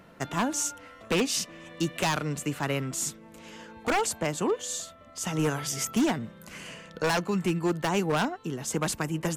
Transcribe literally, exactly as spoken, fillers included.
de talç, peix i carns diferents. Però els pèsols se li resistien. L'alt contingut d'aigua i les seves petites